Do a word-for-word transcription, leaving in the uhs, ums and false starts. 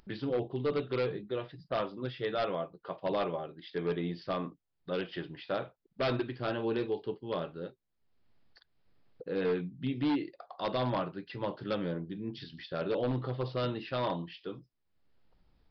Bizim okulda da gra- grafiti tarzında şeyler vardı. Kafalar vardı. İşte böyle insanları çizmişler. Ben de bir tane voleybol topu vardı. Ee, bir, bir adam vardı. Kim hatırlamıyorum. Birini çizmişlerdi. Onun kafasına nişan almıştım.